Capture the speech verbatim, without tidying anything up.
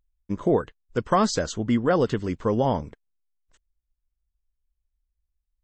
In court, the process will be relatively prolonged.